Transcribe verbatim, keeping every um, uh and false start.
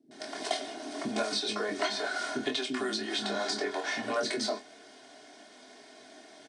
No, this is great. It just proves that you're still unstable. And let's get some...